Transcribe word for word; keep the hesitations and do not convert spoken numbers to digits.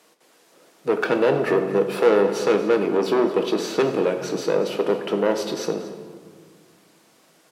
The conundrum that for so many was all but a simple exercise for Doctor Masterson.